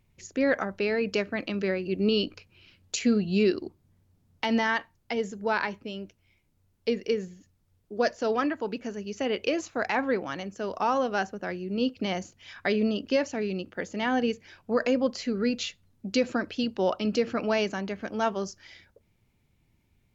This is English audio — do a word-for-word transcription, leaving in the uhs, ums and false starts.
Spirit are very different and very unique to you. And that is what I think is, is what's so wonderful, because like you said, it is for everyone. And so all of us with our uniqueness, our unique gifts, our unique personalities, we're able to reach different people in different ways on different levels